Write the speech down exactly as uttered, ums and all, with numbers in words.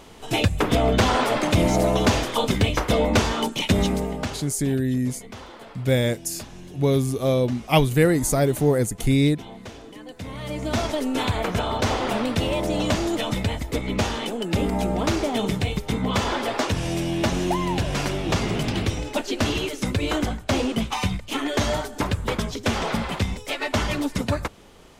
Series that was um I was very excited for as a kid.